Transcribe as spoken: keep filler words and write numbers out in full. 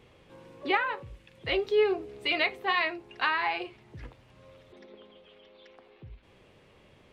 yeah, thank you. See you next time. Bye.